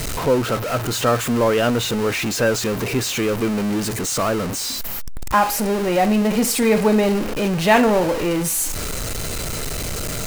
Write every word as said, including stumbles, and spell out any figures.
quote at, at the start from Laurie Anderson where she says, you know, the history of women music is silence. Absolutely. I mean, the history of women in general is